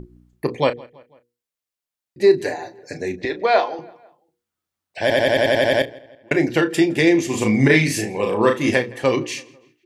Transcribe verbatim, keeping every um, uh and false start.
to play. Did that, and they did well. Hey, winning thirteen games was amazing with a rookie head coach